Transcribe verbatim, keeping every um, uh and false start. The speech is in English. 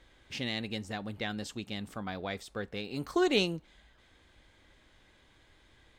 shenanigans that went down this weekend for my wife's birthday, including